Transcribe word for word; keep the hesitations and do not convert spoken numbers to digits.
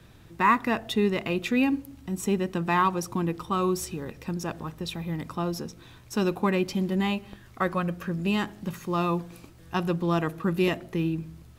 Back up to the atrium and see that the valve is going to close here. It comes up like this right here and it closes. So the chordae tendineae are going to prevent the flow of the blood or prevent the